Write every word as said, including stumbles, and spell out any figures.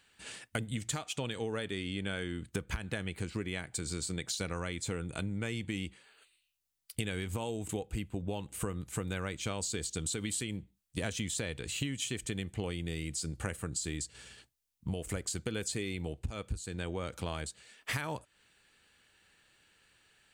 And you've touched on it already, you know, the pandemic has really acted as an accelerator and, and maybe, you know, evolved what people want from, from their H R system. So we've seen, as you said, a huge shift in employee needs and preferences, more flexibility, more purpose in their work lives. How